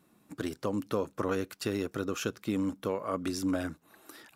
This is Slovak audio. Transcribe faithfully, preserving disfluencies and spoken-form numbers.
pri tomto projekte je predovšetkým to, aby sme